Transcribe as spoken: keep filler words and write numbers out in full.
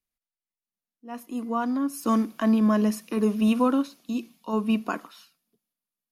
Las iguanas son animales herbívoros y ovíparos.